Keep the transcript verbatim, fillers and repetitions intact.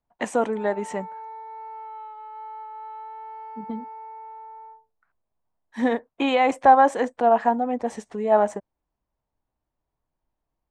Es horrible, dicen. Ujú. Y ahí estabas eh, trabajando mientras estudiabas.